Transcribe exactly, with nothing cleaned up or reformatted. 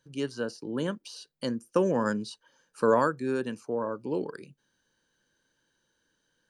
gives us limps and thorns for our good and for our glory.